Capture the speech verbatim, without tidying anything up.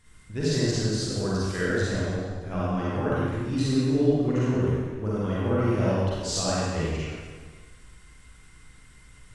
This instance supports a fair example of how the minority could easily fool the majority when the minority held to the side of danger.